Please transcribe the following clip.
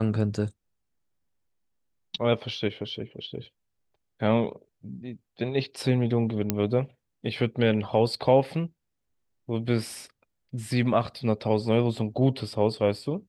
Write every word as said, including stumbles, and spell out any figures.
könnte. Oh, ja, verstehe ich, verstehe ich, verstehe ich. Ja, die- wenn ich zehn Millionen gewinnen würde, ich würde mir ein Haus kaufen, wo bis siebenhunderttausend, achthunderttausend Euro, so ein gutes Haus, weißt du?